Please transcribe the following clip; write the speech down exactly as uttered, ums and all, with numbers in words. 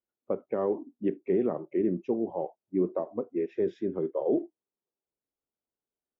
佛教葉暨南紀念中學要搭乜嘢車先去到